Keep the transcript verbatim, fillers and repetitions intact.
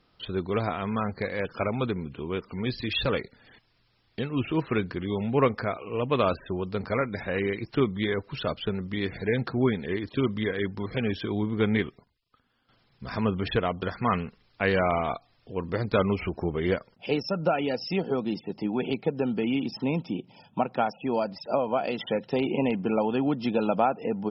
sida golaha ammaanka ee qaramada midoobay khamiistii shalay in uu soo farageliyo muranka labadaasi waddan kala dhexeeya Itoobiya ee ku saabsan biyo xireenka weyn ee Itoobiya ay buuxinayso webiga Niil. Maxamed Bashir Cabdiraxmaan ayaa warbixinta noo soo koobaya. Xiisadda ayaa sii xoogaysatay wixii ka dambeeyay Isniintii markaasi oo Addis Ababa ay sheegtay inay bilowday wajiga labaad ee